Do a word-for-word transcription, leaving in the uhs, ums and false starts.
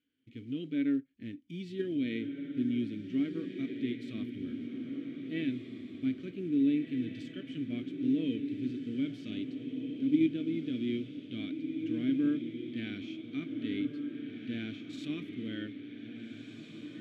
Think of no better and easier way than using driver update software. And by clicking the link in the description box below to visit the website w w w dot driver dash update dash software